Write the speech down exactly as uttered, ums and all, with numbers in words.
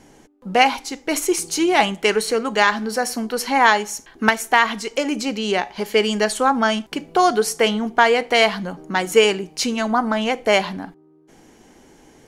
Bert persistia em ter o seu lugar nos assuntos reais. Mais tarde ele diria, referindo a sua mãe, que todos têm um pai eterno, mas ele tinha uma mãe eterna.